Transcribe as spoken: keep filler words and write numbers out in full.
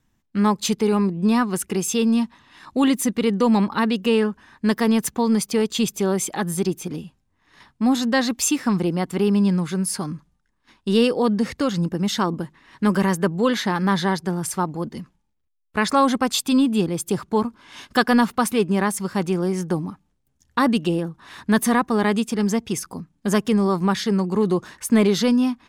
Но к четырём дням в воскресенье улица перед домом Абигейл наконец полностью очистилась от зрителей. Может, даже психам время от времени нужен сон. Ей отдых тоже не помешал бы, но гораздо больше она жаждала свободы. Прошла уже почти неделя с тех пор, как она в последний раз выходила из дома. Абигейл нацарапала родителям записку, закинула в машину груду снаряжения